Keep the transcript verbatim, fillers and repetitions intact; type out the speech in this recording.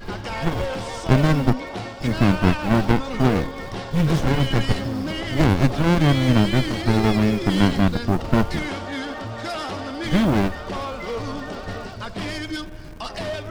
And then the he sounds like Robert Craig. You just really put the, yeah, it's right in, you know, this is the little range from Nightmare Before Christmas. Do it.